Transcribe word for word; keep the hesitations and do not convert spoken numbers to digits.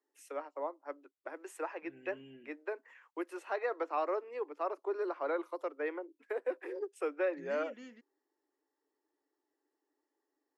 السباحة طبعًا، باحب باحب السباحة جدًا، إمم. جدًا which is حاجة بتعرّضني وبتعرّض كل اللي حواليّا للخطر دايمًا صدّقني ليه، آه. ليه، ليه؟